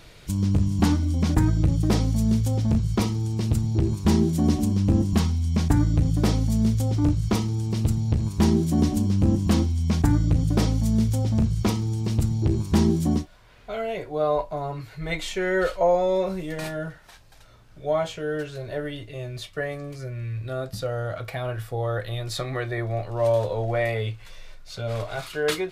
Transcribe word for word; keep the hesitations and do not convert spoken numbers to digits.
Well, um, make sure all your washers and every and springs and nuts are accounted for and somewhere they won't roll away. So after a good